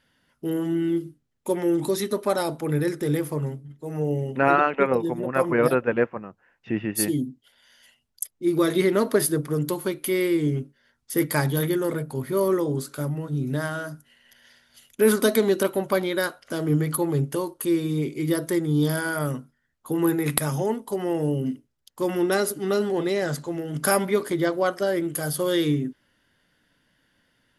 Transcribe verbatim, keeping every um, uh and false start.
un, como un cosito para poner el teléfono, como el Ah, otro claro, como teléfono un para apoyador de mirar. teléfono. Sí, sí, sí. Sí, igual dije, no, pues de pronto fue que se cayó, alguien lo recogió, lo buscamos y nada. Resulta que mi otra compañera también me comentó que ella tenía como en el cajón, como, como unas, unas monedas, como un cambio que ella guarda en caso de,